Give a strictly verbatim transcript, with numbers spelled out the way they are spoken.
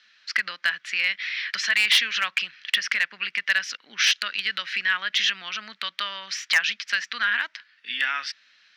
dotácie. To sa rieši už roky. V Českej republike teraz už to ide do finále, čiže môže mu toto sťažiť cestu na hrad? Ja